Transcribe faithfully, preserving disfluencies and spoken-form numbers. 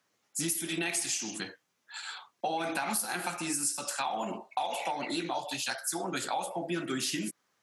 siehst du die nächste Stufe. Und da musst du einfach dieses Vertrauen aufbauen, eben auch durch Aktion, durch Ausprobieren, durch Hinfahren.